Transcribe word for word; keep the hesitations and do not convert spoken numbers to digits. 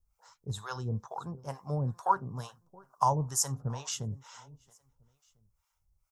is really important. And more importantly, all of this information